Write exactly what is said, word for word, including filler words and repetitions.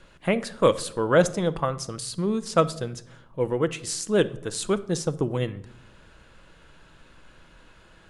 Hank's hoofs were resting upon some smooth substance over which he slid with the swiftness of the wind.